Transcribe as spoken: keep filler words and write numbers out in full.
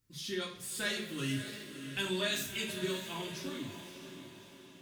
ship safely unless it's built on truth.